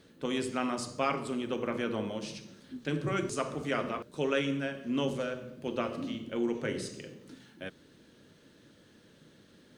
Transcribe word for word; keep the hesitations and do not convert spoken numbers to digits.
To jest dla nas bardzo niedobra wiadomość. Ten projekt zapowiada kolejne nowe podatki europejskie.